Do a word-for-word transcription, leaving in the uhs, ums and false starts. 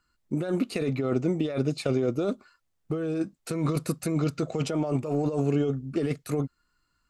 Ben bir kere gördüm, bir yerde çalıyordu. Böyle tıngırtı tıngırtı kocaman davula vuruyor, elektro.